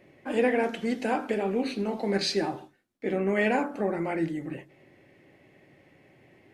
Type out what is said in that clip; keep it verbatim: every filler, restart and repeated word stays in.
Era gratuïta per a l'ús no comercial, però no era programari lliure.